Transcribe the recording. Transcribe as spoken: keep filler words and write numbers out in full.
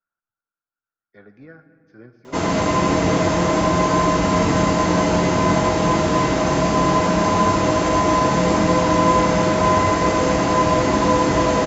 El guía silenció.